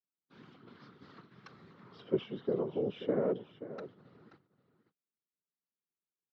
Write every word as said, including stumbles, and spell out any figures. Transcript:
This fisher's got a whole shad. shad.